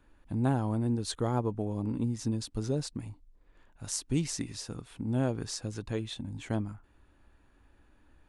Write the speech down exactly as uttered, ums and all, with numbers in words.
and now an indescribable uneasiness possessed me, a species of nervous hesitation and tremor.